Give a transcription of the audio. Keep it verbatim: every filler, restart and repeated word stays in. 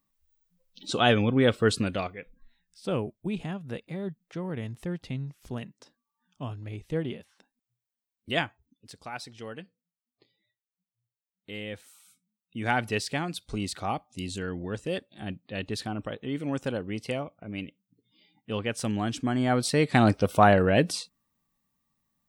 So, Ivan, what do we have first in the docket? So, we have the Air Jordan thirteen Flint on May thirtieth. Yeah, it's a classic Jordan. If you have discounts, please cop. These are worth it at, at discounted price. They're even worth it at retail. I mean, you'll get some lunch money, I would say, kind of like the Fire Reds.